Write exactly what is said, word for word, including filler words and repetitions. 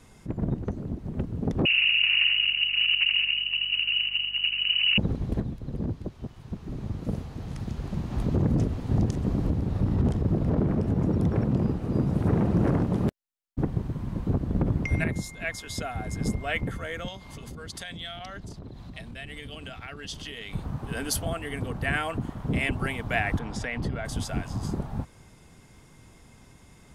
Exercise is leg cradle for the first ten yards, and then you're going to go into Irish jig. And then this one, you're going to go down and bring it back, doing the same two exercises.